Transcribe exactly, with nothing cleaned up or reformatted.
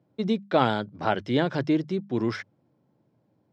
वैदिक काळांत भारतीयांखातीर ती पुरुष